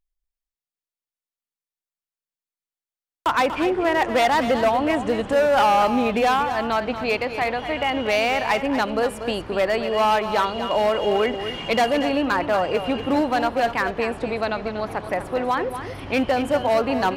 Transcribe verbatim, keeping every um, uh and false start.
I think where I, where I belong is digital uh, media and not the creative side of it, and where I think numbers speak. Whether you are young or old, it doesn't really matter. If you prove one of your campaigns to be one of the most successful ones in terms of all the numbers.